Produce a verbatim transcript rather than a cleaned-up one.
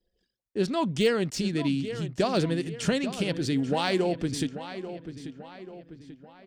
There's no guarantee that he, he does. I mean, training camp is a wide open situation.